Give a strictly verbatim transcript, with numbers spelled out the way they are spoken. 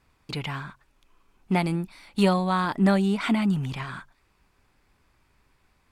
이르라. 나는 여호와 너희 하나님이라.